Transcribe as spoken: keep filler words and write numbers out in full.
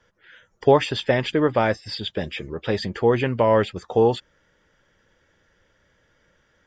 Porsche substantially revised the suspension, replacing torsion bars with coils